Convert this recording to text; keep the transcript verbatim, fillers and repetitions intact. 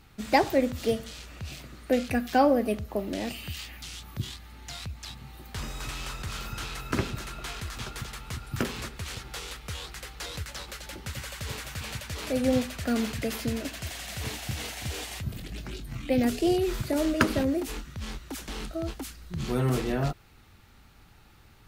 Da perché, perché acabo de comer. Soy un campesino. Ven aquí, zombie, zombie. Oh. Bueno, ya.